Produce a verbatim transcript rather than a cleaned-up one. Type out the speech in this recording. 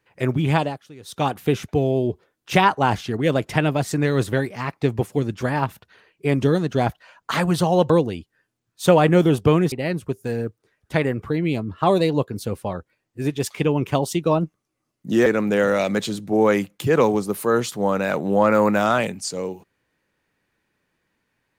And we had actually a Scott Fishbowl chat last year. We had like ten of us in there. It was very active before the draft and during the draft. I was all up early. So I know there's bonus ends with the tight end premium. How are they looking so far? Is it just Kittle and Kelsey gone? Yeah, them there. Uh, Mitch's boy Kittle was the first one at one oh nine. So